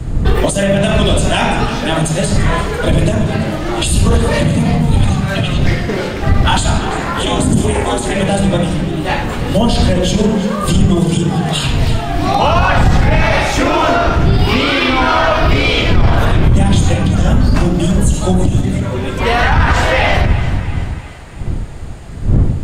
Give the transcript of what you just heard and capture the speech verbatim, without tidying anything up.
O să repetăm cu toți, da? Ne-am înțeles? Repetăm? Ești sigur? Repetăm? Repetăm? Așa, eu spun, voi să repetați după mine. Moș Crăciun, vino, vino. Moș Crăciun, vino, vino. Te așteptăm cu minți copii.